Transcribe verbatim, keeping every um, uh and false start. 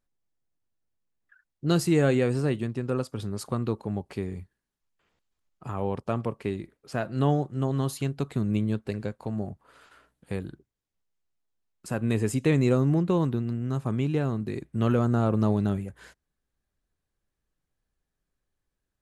No, sí, y a veces ahí yo entiendo a las personas cuando como que abortan porque, o sea, no, no, no siento que un niño tenga como el, o sea, necesite venir a un mundo donde un- una familia donde no le van a dar una buena vida.